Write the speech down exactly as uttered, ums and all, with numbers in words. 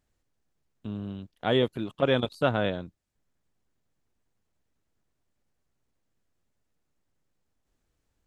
امم ايوه، في القرية نفسها يعني.